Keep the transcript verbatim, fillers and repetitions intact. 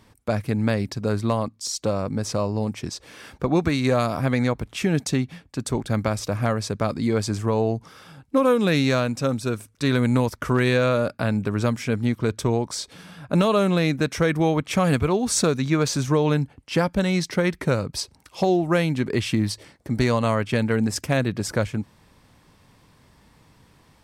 back in May to those last uh, missile launches. But we'll be uh, having the opportunity to talk to Ambassador Harris about the U S's role, not only uh, in terms of dealing with North Korea and the resumption of nuclear talks, and not only the trade war with China, but also the U S's role in Japanese trade curbs. Whole range of issues can be on our agenda in this candid discussion.